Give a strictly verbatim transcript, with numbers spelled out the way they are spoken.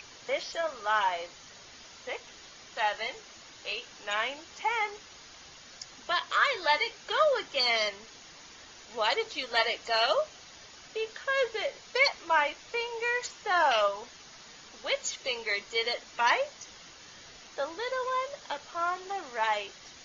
Official lives. Six, seven, eight, nine, ten. But I let it go again. Why did you let it go? Because it bit my finger so. Which finger did it bite? The little one upon the right.